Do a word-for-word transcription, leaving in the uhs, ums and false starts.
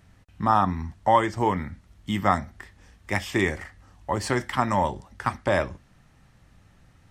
Mam, oedd hwn, ifanc, gellir, oesoedd canol, capel.